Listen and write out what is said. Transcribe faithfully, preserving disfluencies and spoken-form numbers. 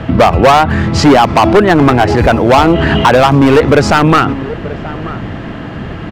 bahwa siapapun yang menghasilkan uang adalah milik bersama.